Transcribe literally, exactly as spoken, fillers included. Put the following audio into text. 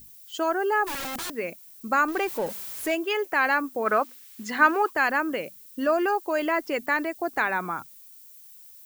ᱥᱚᱨᱚᱞᱟ ᱢᱚᱱᱫᱤᱨ ᱨᱮ ᱵᱟᱸᱵᱽᱲᱮ ᱠᱚ ᱥᱮᱸᱜᱮᱞ ᱛᱟᱲᱟᱢ ᱯᱚᱨᱚᱵᱽ ᱡᱷᱟᱹᱢᱩ ᱛᱟᱲᱟᱢ ᱨᱮ ᱞᱚᱞᱚ ᱠᱚᱭᱞᱟ ᱪᱮᱛᱟᱱ ᱨᱮᱠᱚ ᱛᱟᱲᱟᱢᱟ ᱾